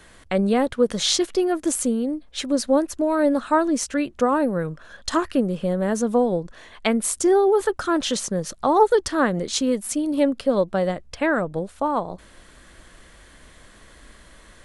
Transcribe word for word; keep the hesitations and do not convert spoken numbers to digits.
And yet, with a shifting of the scene, she was once more in the Harley Street drawing-room, talking to him as of old, and still with a consciousness all the time that she had seen him killed by that terrible fall.